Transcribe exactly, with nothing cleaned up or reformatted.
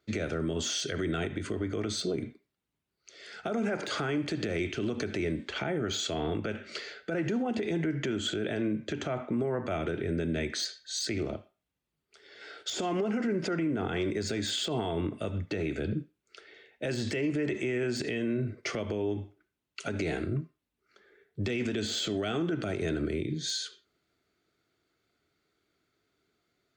together most every night before we go to sleep. I don't have time today to look at the entire psalm, but, but I do want to introduce it and to talk more about it in the next Selah. Psalm one thirty-nine is a psalm of David, as David is in trouble again. David is surrounded by enemies.